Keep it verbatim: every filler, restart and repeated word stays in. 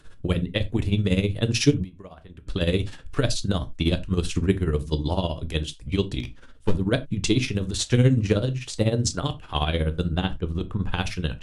When equity may and should be brought into play, press not the utmost rigor of the law against the guilty, for the reputation of the stern judge stands not higher than that of the compassionate.